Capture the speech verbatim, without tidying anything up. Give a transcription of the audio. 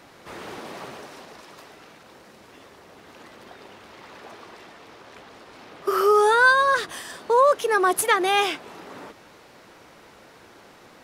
うわー、大きな町だね。